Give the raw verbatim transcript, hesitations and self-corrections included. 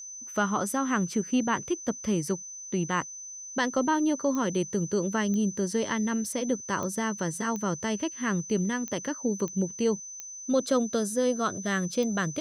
và họ giao hàng trừ khi bạn thích tập thể dục, tùy bạn. Bạn có bao nhiêu câu hỏi để tưởng tượng vài nghìn tờ rơi A năm sẽ được tạo ra và giao vào tay khách hàng tiềm năng tại các khu vực mục tiêu? Một chồng tờ rơi gọn gàng trên bản tiết